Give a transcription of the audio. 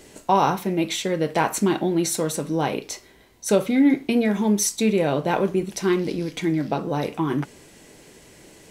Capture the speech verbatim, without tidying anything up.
off and make sure that that's my only source of light. So if you're in your home studio, that would be the time that you would turn your bug light on.